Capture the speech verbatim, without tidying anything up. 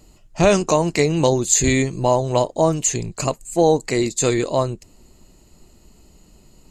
香港警務處網絡安全及科技罪案